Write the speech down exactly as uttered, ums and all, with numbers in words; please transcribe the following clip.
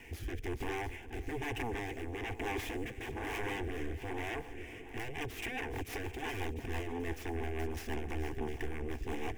It's fifty-three. I think I can be a little patient forever, you know? And it's true. It's like, yeah, I'm mixing my own stuff and I can make it with you.